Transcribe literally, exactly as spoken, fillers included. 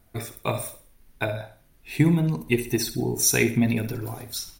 of a human if this will save many other lives.